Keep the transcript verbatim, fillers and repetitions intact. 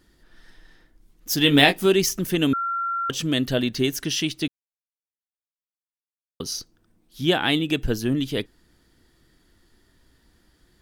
Zu den merkwürdigsten Phänomenen der deutschen Mentalitätsgeschichte aus. Hier einige persönliche Erkenntnisse.